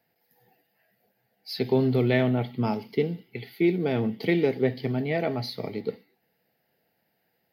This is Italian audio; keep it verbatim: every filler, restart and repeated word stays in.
Secondo Leonard Maltin, il film è un thriller vecchia maniera ma solido.